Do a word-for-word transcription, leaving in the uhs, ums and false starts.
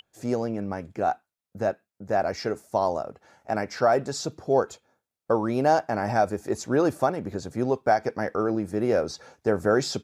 feeling in my gut that that I should have followed. And I tried to support Arena, and I have, if it's really funny because if you look back at my early videos, they're very